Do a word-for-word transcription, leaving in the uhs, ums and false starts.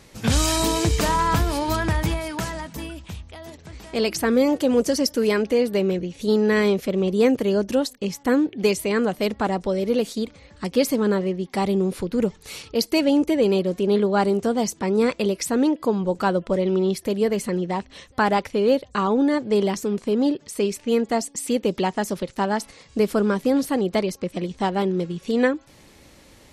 El examen que muchos estudiantes de medicina, enfermería, entre otros, están deseando hacer para poder elegir a qué se van a dedicar en un futuro. Este veinte de enero tiene lugar en toda España el examen convocado por el Ministerio de Sanidad para acceder a una de las once mil seiscientas siete plazas ofertadas de formación sanitaria especializada en medicina,